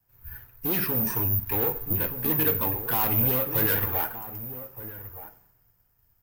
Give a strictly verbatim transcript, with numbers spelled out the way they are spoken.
És un frontó de pedra calcària allargat.